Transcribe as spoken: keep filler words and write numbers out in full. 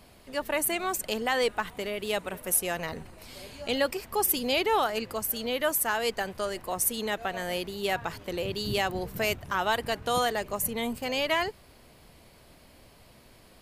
Lo que ofrecemos es la de pastelería profesional. En lo que es cocinero, el cocinero sabe tanto de cocina, panadería, pastelería, buffet, abarca toda la cocina en general.